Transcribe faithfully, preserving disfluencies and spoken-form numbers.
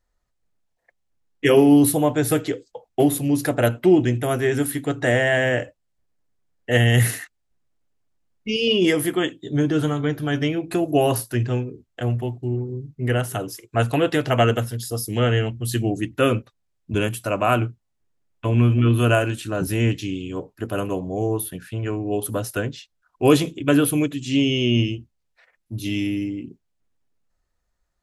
Eu sou uma pessoa que ouço música para tudo, então às vezes eu fico até. é, Sim, eu fico. Meu Deus, eu não aguento mais nem o que eu gosto, então é um pouco engraçado, assim. Mas como eu tenho trabalho bastante essa semana e eu não consigo ouvir tanto durante o trabalho, então nos meus horários de lazer, de eu- preparando almoço, enfim, eu ouço bastante. Hoje, mas eu sou muito de, de